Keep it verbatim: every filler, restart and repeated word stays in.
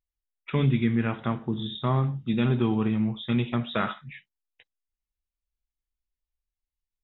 چون دیگه میرفتم خوزستان، دیدن دوباره محسن یکم سخت میشد.